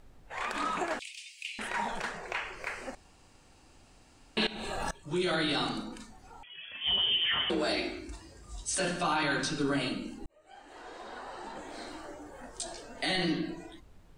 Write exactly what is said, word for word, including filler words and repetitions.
We are young. Away. Set fire to the rain. And